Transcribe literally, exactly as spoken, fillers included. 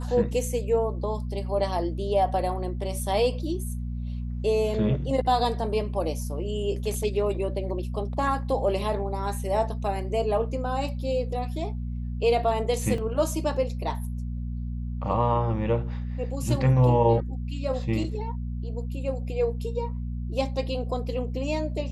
sí. qué sé yo, dos, tres horas al día para una empresa X, eh, sí. y me pagan también por eso. Y qué sé yo, yo tengo mis contactos o les armo una base de datos para vender. La última vez que trabajé era para vender sí. celulosa y papel craft. Ah, mira, Me puse yo tengo, busquilla, busquilla, sí, busquilla, y busquilla, busquilla, busquilla, y hasta que encontré un cliente, el